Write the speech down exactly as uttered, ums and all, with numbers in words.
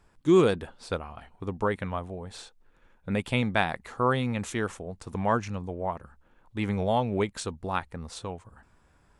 "Good," said I, with a break in my voice, and they came back, hurrying and fearful, to the margin of the water, leaving long wakes of black in the silver.